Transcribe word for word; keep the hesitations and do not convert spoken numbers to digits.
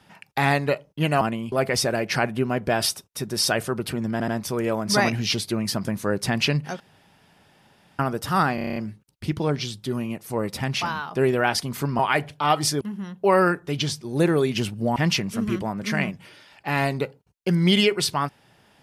And, you know, like I said, I try to do my best to decipher between the mentally ill and someone right. who's just doing something for attention. Okay. A lot of the time, people are just doing it for attention. Wow. They're either asking for more, I obviously, mm-hmm. or they just literally just want attention from mm-hmm. people on the train. Mm-hmm. And immediate response,